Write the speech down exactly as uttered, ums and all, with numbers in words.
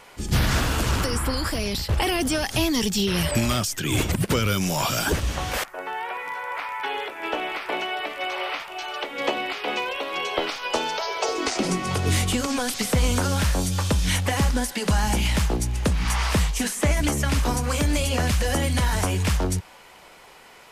Ти слухаєш Радіо Енерджі. Настрій, перемога. You must be single, that must be why you sent me some poem the other night.